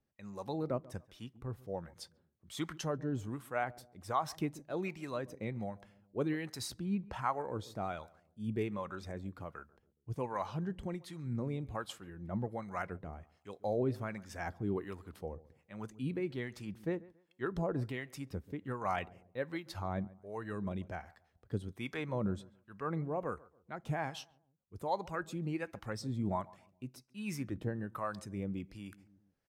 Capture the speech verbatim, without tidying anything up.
and level it up to peak performance. From superchargers, roof racks, exhaust kits, L E D lights, and more, whether you're into speed, power, or style, eBay Motors has you covered. With over one hundred twenty-two million parts for your number one ride or die, you'll always find exactly what you're looking for. And with eBay Guaranteed Fit, your part is guaranteed to fit your ride every time or your money back. Because with eBay Motors, you're burning rubber, not cash. With all the parts you need at the prices you want, it's easy to turn your car into the M V P